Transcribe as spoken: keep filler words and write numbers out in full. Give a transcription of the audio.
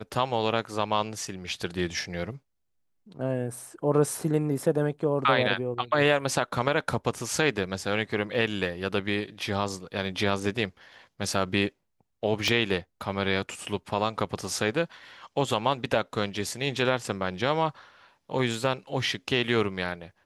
Tam olarak zamanını silmiştir diye düşünüyorum. Evet, orası silindiyse demek ki orada var Aynen. bir olay. Ama eğer mesela kamera kapatılsaydı, mesela örnek veriyorum elle ya da bir cihaz, yani cihaz dediğim mesela bir objeyle kameraya tutulup falan kapatılsaydı, o zaman bir dakika öncesini incelersin bence, ama o yüzden o şıkkı eliyorum yani.